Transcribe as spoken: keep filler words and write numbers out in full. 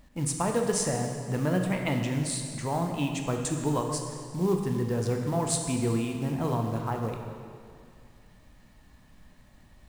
In spite of the said, the military engines, drawn each by two bullocks, moved in the desert more speedily than along the highway.